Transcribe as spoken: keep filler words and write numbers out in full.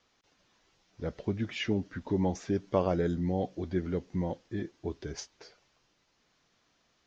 La production put commencer parallèlement au développement et aux tests.